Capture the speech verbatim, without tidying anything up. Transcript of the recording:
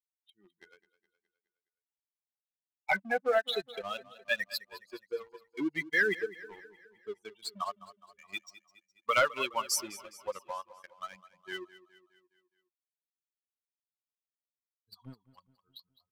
She was good. I've never actually done an explosive build. It would be very difficult because they're just not on grenades. But I really want to see like, what a bomb can do. There's only one person.